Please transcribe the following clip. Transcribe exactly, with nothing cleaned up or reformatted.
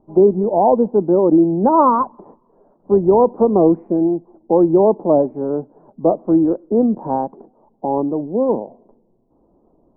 gave you all this ability not for your promotion or your pleasure, but for your impact on the world.